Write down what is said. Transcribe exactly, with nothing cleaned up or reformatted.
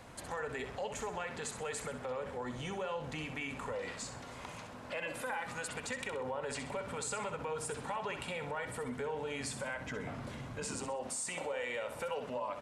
It's part of the ultralight displacement boat, or U L D B craze. And in fact, this particular one is equipped with some of the boats that probably came right from Bill Lee's factory. This is an old Seaway uh, fiddle block.